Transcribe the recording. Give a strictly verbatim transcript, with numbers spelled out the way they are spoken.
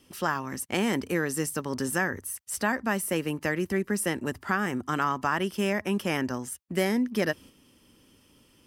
flowers, and irresistible desserts. Start by saving thirty-three percent with Prime on all body care and candles. Then get a